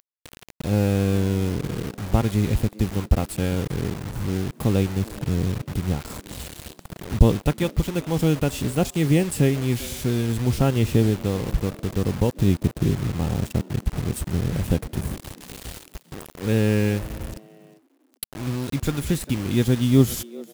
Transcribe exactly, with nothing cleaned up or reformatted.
bardziej efektywną pracę w kolejnych dniach. Bo taki odpoczynek może dać znacznie więcej niż zmuszanie siebie do, do, do roboty, kiedy nie ma żadnych, powiedzmy, efektów. I przede wszystkim, jeżeli już